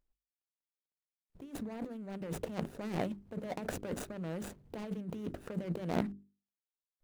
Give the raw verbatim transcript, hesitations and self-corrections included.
These waddling wonders can't fly, but they're expert swimmers, diving deep for their dinner.